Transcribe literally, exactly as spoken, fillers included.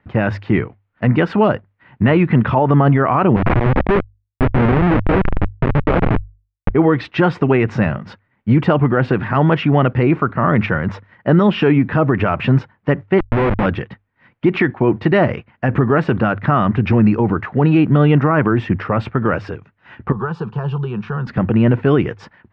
Cast Q. And guess what? Now you can call them on your auto. It works just the way it sounds. You tell Progressive how much you want to pay for car insurance, and they'll show you coverage options that fit your budget. Get your quote today at Progressive dot com to join the over twenty-eight million drivers who trust Progressive. Progressive Casualty Insurance Company and Affiliates.